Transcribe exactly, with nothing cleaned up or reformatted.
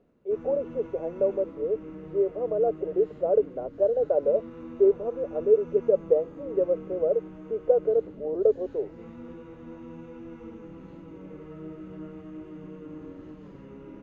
एकोणीसशे शहाण्णव मध्ये जेव्हा मला क्रेडिट कार्ड नाकारण्यात आलं तेव्हा मी अमेरिकेच्या बँकिंग व्यवस्थेवर टीका करत ओरडत होतो.